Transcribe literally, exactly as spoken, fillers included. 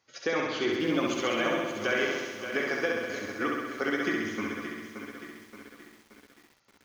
W tę czy inną stronę daje dekadentyzm lub prymitywizm.